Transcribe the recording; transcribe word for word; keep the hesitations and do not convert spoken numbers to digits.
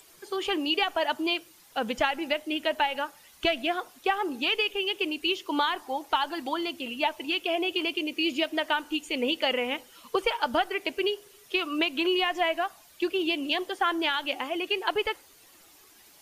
Social media पर अपने विचार भी व्यक्त नहीं कर पाएगा? क्या यह क्या हम ये देखेंगे कि नीतीश कुमार को पागल बोलने के लिए या फिर ये कहने के लिए कि नीतीश जी अपना काम ठीक से नहीं कर रहे हैं, उसे अभद्र टिप्पणी के में गिन लिया जाएगा? क्योंकि ये नियम तो सामने आ गया है, लेकिन अभी तक